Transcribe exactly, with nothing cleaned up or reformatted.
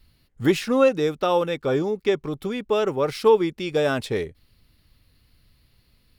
વિષ્ણુએ દેવતાઓને કહ્યું કે પૃથ્વી પર વર્ષો વીતી ગયાં છે.